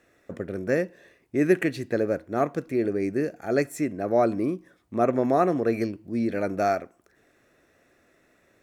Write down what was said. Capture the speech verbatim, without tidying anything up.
பட்டிருந்த எதிர்க்கட்சி தலைவர் நாற்பத்தி ஏழு வயது அலெக்சி நவால்னி மர்மமான முறையில் உயிரிழந்தார்.